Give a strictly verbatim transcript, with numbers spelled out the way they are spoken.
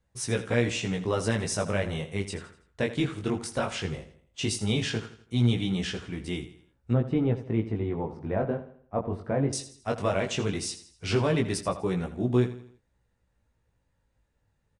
сверкающими глазами собрание этих, таких вдруг ставшими, честнейших и невиннейших людей, но те не встретили его взгляда, опускались, отворачивались, жевали беспокойно губы,